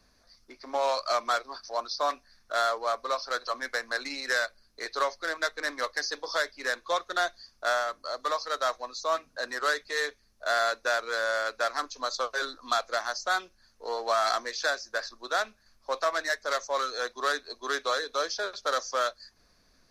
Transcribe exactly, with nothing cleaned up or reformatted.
ای که ما مردم افغانستان و بالاخره جامعه بین المللی را اعتراف کنیم نکنیم یا کسی بخواه که را انکار کنه، بالاخره در افغانستان نیروهایی که در در همچون مسائل مطرح هستند و همیشه از داخل بودن، خب طبعا یک طرف گروه گروه داعش است، طرف